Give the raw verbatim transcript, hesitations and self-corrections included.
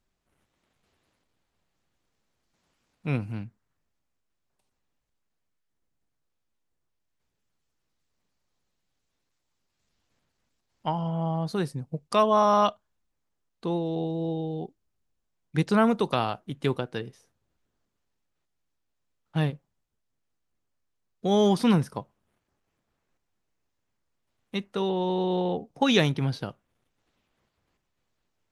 うんうん。ああ、そうですね。他は、と、ベトナムとか行ってよかったです。はい。おー、そうなんですか。えっと、ホイアン行きました。